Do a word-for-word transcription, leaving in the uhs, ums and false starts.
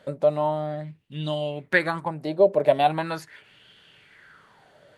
pronto no, no pegan contigo, porque a mí al menos